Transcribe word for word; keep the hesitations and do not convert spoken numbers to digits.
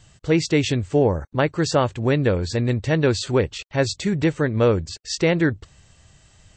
PlayStation four, Microsoft Windows and Nintendo Switch, has two different modes, standard